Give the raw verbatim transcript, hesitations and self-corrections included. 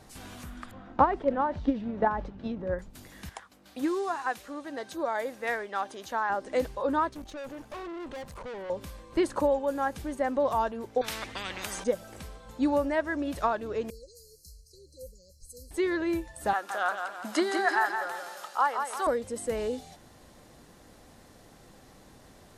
I cannot give you that either. You have proven that you are a very naughty child, and naughty children only get coal. This coal will not resemble Anu or Anu's dick. You will never meet Anu in your life. Sincerely, Santa. Dear Amber, I am sorry to say